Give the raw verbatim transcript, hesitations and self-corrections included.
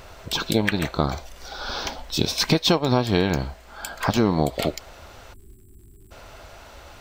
찾기가 힘드니까 이제 스케치업은 사실 아주 뭐 고,